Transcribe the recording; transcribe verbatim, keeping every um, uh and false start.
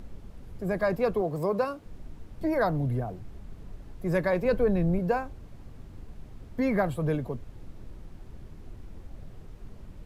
Τη δεκαετία του ογδόντα πήραν Μουντιάλ. Τη δεκαετία του ενενήντα πήγαν στον τελικό